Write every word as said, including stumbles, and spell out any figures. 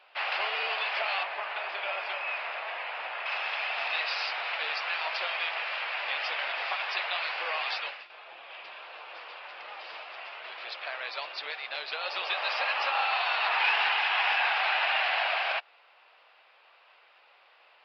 car from Bezidozil. This is now turning into an emphatic night for Arsenal. Lucas Perez onto it, he knows Ozil's in the centre.